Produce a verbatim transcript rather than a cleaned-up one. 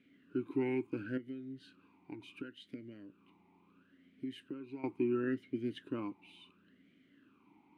who clothed the heavens and stretched them out, who spreads out the earth with its crops,